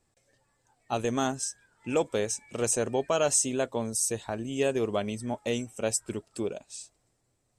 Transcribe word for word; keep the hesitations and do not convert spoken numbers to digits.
Además, López reservó para sí la Concejalía de Urbanismo e Infraestructuras.